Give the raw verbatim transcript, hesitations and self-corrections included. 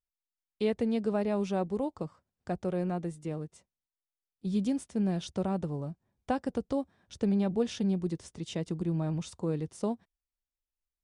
И это не говоря уже об уроках, которые надо сделать. Единственное, что радовало, так это то, что меня больше не будет встречать угрюмое мужское лицо